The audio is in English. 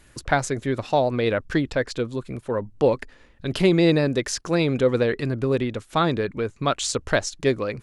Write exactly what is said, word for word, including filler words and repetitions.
was passing through the hall made a pretext of looking for a book, and came in and exclaimed over their inability to find it with much suppressed giggling.